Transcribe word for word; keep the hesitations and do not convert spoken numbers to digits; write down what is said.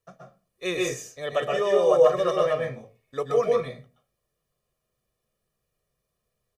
es, en el partido, partido anterior contra Flamengo, lo pone